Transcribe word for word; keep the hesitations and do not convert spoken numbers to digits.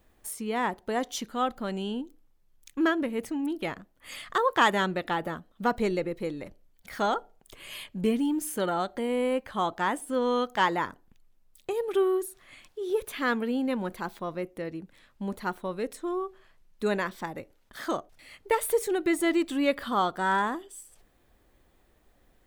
سیادت باید چیکار کنی؟ من بهتون میگم، اما قدم به قدم و پله به پله. خب بریم سراغ کاغذ و قلم. امروز یه تمرین متفاوت داریم، متفاوت و دو نفره. خب دستتون رو بذارید روی کاغذ